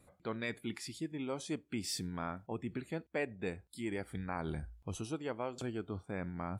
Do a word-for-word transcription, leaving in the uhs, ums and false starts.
Το Netflix είχε δηλώσει επίσημα ότι υπήρχαν πέντε κύρια φινάλε. Ωστόσο, διαβάζοντα για το θέμα,